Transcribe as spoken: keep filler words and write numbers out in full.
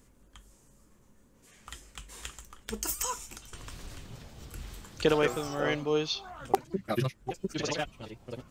What the fuck? Get away from the Maroon, boys.